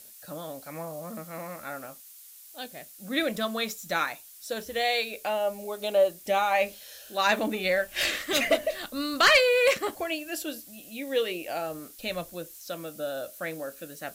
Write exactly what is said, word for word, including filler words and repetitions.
Come on, come on, I don't know. Okay, we're doing Dumb Ways to Die. So today, um, we're gonna die live on the air. Bye! Courtney, this was, you really, um, came up with some of the framework for this episode.